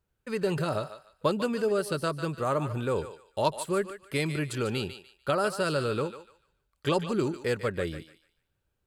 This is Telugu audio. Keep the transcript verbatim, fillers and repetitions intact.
అదేవిధంగా పంతొమ్మిదవ శతాబ్దం ప్రారంభంలో ఆక్స్ఫర్డ్, కేంబ్రిడ్జ్ లోని కళాశాలలలో క్లబ్బులు ఏర్పడ్డాయి.